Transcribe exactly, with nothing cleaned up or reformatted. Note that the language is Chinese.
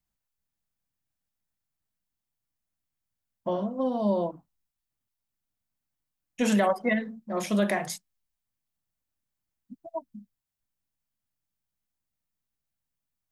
哦，就是聊天描述的感情。